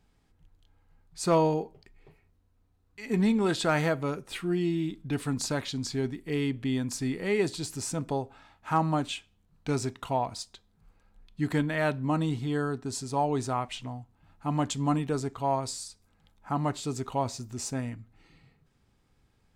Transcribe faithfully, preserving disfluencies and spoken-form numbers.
So in English, I have a three different sections here, the A, B, and C. A is just the simple, how much does it cost? You can add money here. This is always optional. How much money does it cost? How much does it cost is the same.